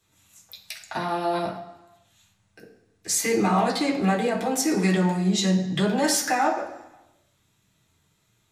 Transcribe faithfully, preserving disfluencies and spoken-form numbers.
A si málo ti mladí Japonci uvědomují, že dodneska